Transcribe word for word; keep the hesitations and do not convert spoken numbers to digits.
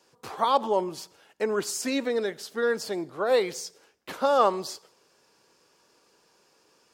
problems in receiving and experiencing grace comes